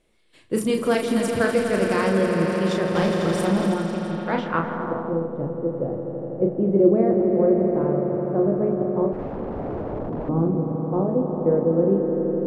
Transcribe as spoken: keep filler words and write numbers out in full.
This new collection is perfect for the guy living the t-shirt life or someone wanting some fresh options that feel just as good. It's easy to wear, affordable styles that celebrate the ultimate along with the quality, durability,